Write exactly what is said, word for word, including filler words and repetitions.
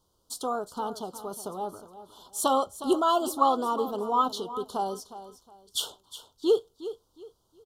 historic context whatsoever. So you might as well not even watch it, because you, you